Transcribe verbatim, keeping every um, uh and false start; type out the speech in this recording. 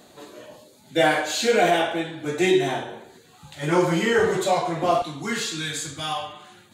that should have happened but didn't happen. And over here, we're talking about the wish list, about